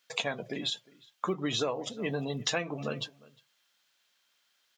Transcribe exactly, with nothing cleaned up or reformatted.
canopies could result in an entanglement